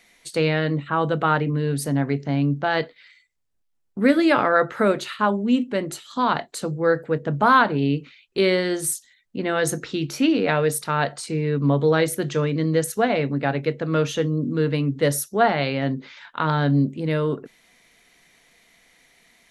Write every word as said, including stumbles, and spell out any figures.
understand how the body moves and everything. But really our approach, how we've been taught to work with the body is, you know, as a P T, I was taught to mobilize the joint in this way. We got to get the motion moving this way. And, um, you know,